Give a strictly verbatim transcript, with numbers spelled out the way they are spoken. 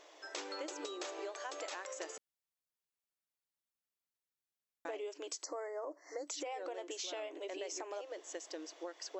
This means you'll have to access video of me tutorial. Today I'm going to be sharing with you some of the payment systems works well.